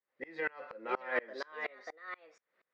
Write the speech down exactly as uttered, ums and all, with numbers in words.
These are not the knives. These are not the knives.